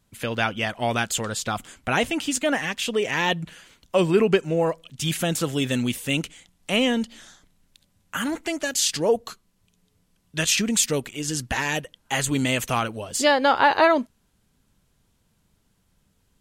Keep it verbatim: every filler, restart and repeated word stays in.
filled out yet, all that sort of stuff. But I think he's going to actually add a little bit more defensively than we think. And I don't think that stroke, that shooting stroke is as bad as we may have thought it was. Yeah, no, I, I don't